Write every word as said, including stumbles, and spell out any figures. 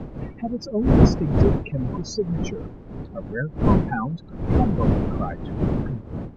had its own distinctive chemical signature, a rare compound called chondroitin.